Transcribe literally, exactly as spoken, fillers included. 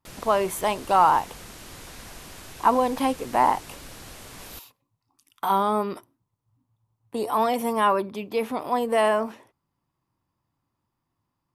clothes, thank God. I wouldn't take it back. Um, the only thing I would do differently, though,